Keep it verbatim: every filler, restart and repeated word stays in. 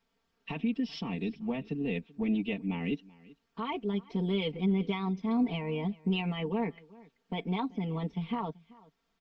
Have you decided where to live when you get married? I'd like to live in the downtown area near my work, but Nelson wants a house